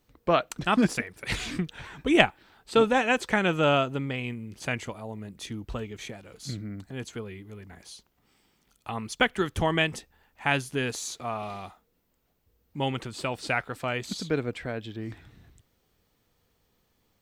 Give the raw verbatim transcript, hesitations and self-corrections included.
But not the same thing. But yeah, so that that's kind of the, the main central element to Plague of Shadows. Mm-hmm. And it's really, really nice. Um, Spectre of Torment has this uh, moment of self-sacrifice. It's a bit of a tragedy.